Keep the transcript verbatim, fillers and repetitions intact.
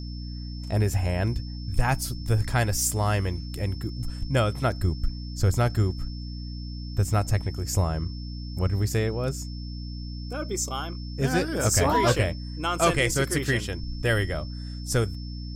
and his hand, that's the kind of slime and, and goop. No, it's not goop. So it's not goop. That's not technically slime. What did we say it was? That would be slime. Is yeah, it? Yeah, okay. Secretion. Okay. Non-sentient okay, so secretion. It's secretion. There we go. So